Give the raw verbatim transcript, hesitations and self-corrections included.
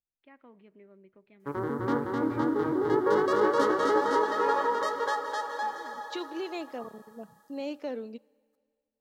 क्या कहोगी अपनी मम्मी को? क्या चुगली नहीं करूंगी, नहीं करूंगी।